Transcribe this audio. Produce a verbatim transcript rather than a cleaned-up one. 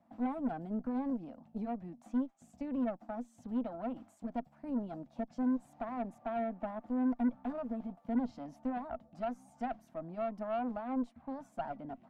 Langham in Grandview. Your boutique Studio Plus suite awaits with a premium kitchen, spa-inspired bathroom, and elevated finishes throughout. Just steps from your door, lounge poolside in a